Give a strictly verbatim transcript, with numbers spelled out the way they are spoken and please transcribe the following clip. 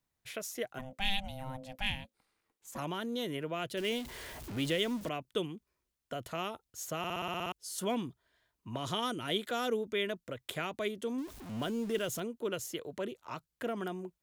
वर्षस्य अन्ते नियोजिते सामान्यनिर्वाचने विजयं प्राप्तुं तथा सा स्वं महानायिकारूपेण प्रख्यापयितुं मन्दिरसङ्कुलस्य उपरि आक्रमणं